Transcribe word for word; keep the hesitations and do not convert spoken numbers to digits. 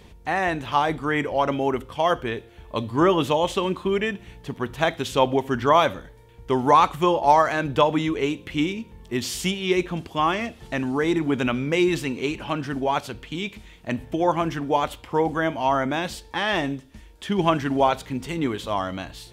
and high-grade automotive carpet. A grille is also included to protect the subwoofer driver. The Rockville R M W eight P is C E A compliant and rated with an amazing eight hundred watts of peak and four hundred watts program R M S and two hundred watts continuous R M S.